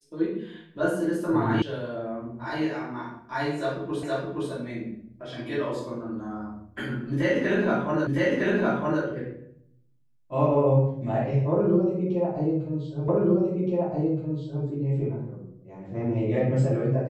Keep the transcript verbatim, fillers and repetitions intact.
أوي. بس لسه مم. معيش عايز عايز اخد كورس عايز اخد كورس الماني. عشان كده اصلا انا متهيألي كلمتك على الحوار ده متهيألي كلمتك على الحوار ده قبل كده. اه اه اه مع حوار اللغه ده كده كده ايا كان الشغف حوار اللغه ده كده كده ايا كان الشغف فيه، ان هي في الاخر يعني فاهم، هيجي لك مثلا لو انت